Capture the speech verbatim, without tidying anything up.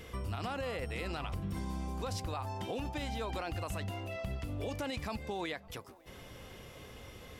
ななゼロゼロなな。詳しくはホームページをご覧ください。大谷漢方薬局。